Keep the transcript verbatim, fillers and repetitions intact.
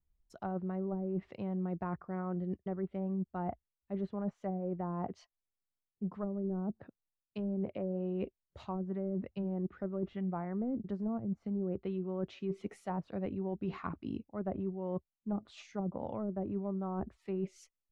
of my life and my background and everything, but I just want to say that growing up in a positive and privileged environment does not insinuate that you will achieve success or that you will be happy or that you will not struggle or that you will not face